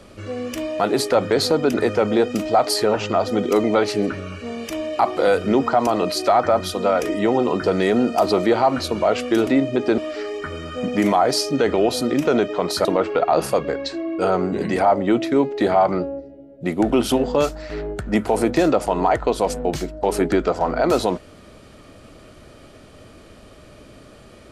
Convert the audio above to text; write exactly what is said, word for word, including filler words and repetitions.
Man ist da besser mit etablierten Platzhirschen als mit irgendwelchen Up, äh, Newcomern und Startups oder jungen Unternehmen. Also wir haben zum Beispiel mit den die meisten der großen Internetkonzerne, zum Beispiel Alphabet, ähm, die haben YouTube, die haben die Google-Suche, die profitieren davon. Microsoft profitiert davon, Amazon